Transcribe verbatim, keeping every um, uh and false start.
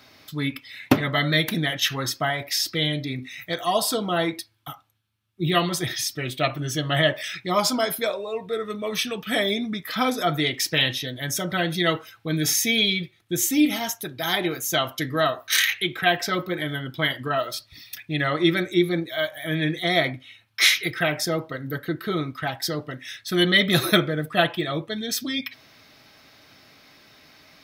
week, you know, by making that choice, by expanding. It also might, uh, you almost, spirit's dropping this in my head, you also might feel a little bit of emotional pain because of the expansion. And sometimes, you know, when the seed, the seed has to die to itself to grow. It cracks open and then the plant grows. You know, even, even uh, in an egg, it cracks open. The cocoon cracks open. So there may be a little bit of cracking open this week.